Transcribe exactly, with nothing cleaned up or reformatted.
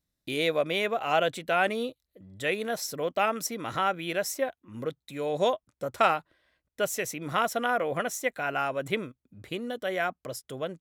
एवमेव आरचितानि जैनस्रोतांसि महावीरस्य मृत्योः तथा तस्य सिंहासनारोहणस्य कालावधिं भिन्नतया प्रस्तुवन्ति।